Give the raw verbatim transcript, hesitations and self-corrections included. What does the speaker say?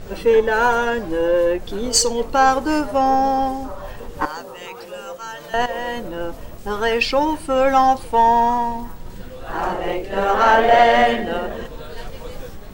Fait l'âne qui sont par devant, avec leur haleine réchauffe l'enfant, avec leur haleine